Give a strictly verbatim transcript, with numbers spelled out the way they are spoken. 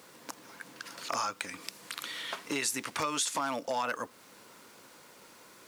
Uh, okay. Is the proposed final audit report